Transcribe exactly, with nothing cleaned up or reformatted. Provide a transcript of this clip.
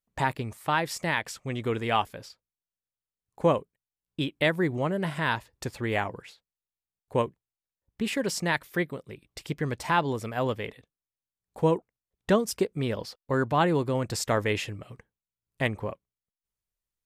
packing five snacks when you go to the office. Quote, eat every one and a half to three hours. Quote, be sure to snack frequently to keep your metabolism elevated. Quote, don't skip meals or your body will go into starvation mode. End quote.